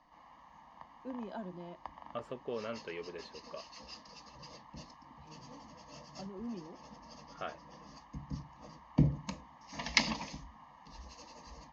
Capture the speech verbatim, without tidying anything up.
海あるね。あそこを何と呼ぶでしょうか。あの海を？はい。